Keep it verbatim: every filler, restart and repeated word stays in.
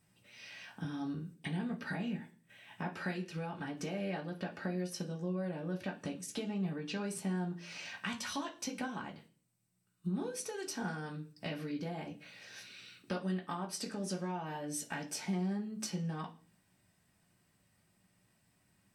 Um, and I'm a prayer. I pray throughout my day. I lift up prayers to the Lord. I lift up thanksgiving. I rejoice Him. I talk to God most of the time, every day. But when obstacles arise, I tend to not